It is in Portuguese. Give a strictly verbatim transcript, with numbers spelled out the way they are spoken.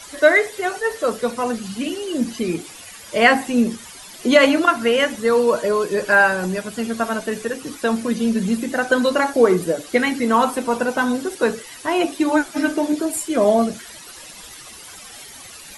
torceu pessoas, que eu falo, gente, é assim. E aí, uma vez, eu, eu, a minha paciente já estava na terceira sessão fugindo disso e tratando outra coisa. Porque na hipnose você pode tratar muitas coisas. Ai, é que hoje eu estou muito ansiosa.